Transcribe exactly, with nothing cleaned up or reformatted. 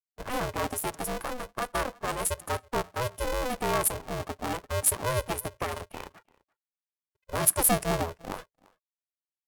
ajankäytössä, jotka sen kannattaa tarttua ja sitten katsoa kaikki muu, mitä jää sen ulkopuolelle. Onko se oikeasti tärkeää? Koska sä oot luovua?